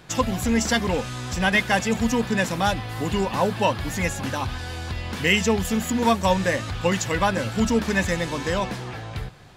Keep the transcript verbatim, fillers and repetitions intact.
첫 우승을 시작으로 지난해까지 호주 오픈에서만 모두 아홉 번 우승했습니다. 메이저 우승 이십 번 가운데 거의 절반을 호주 오픈에서 해낸 건데요.